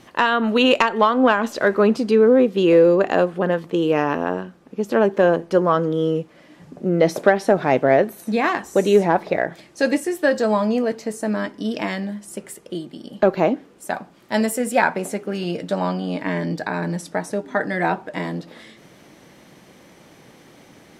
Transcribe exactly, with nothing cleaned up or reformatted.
Um, we, at long last, are going to do a review of one of the, uh, I guess they're like the DeLonghi Nespresso hybrids. Yes. What do you have here? So this is the DeLonghi Latissima E N six eighty. Okay. So, and this is, yeah, basically DeLonghi and uh, Nespresso partnered up, and